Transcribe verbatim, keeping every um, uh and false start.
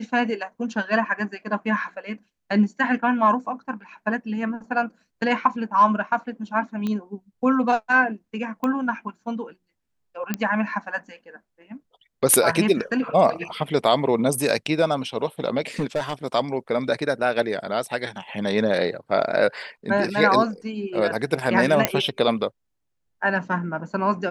الفنادق اللي هتكون شغاله حاجات زي كده وفيها حفلات، لان الساحل كمان معروف اكتر بالحفلات اللي هي مثلا تلاقي حفله عمرو، حفله مش عارفه مين، وكله بقى الاتجاه كله نحو الفندق اللي اوريدي عامل حفلات زي كده، فاهم؟ بس اكيد فهي ال... بتختلف اه شويه. حفله عمرو والناس دي اكيد انا مش هروح في الاماكن اللي فيها حفله عمرو والكلام ده، اكيد هتلاقيها غاليه. انا عايز حاجه حنينه ايه ف ال- ما ما انا ال- قصدي، آه، الحاجات يعني الحنينه ما لا فيهاش إيه، الكلام ده. انا فاهمه، بس انا قصدي